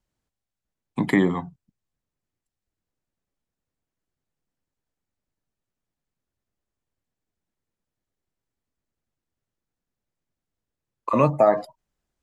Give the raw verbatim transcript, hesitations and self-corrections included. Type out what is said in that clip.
Incrível. Vou anotar aqui.